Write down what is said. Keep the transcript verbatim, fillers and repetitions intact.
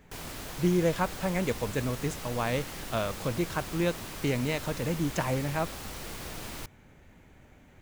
ดีเลยครับถ้างั้นเดี๋ยวผมจะโน้ติสเอาไว้คนที่คัดเลือกเตียงเนี่ยเขาจะได้ดีใจนะครับ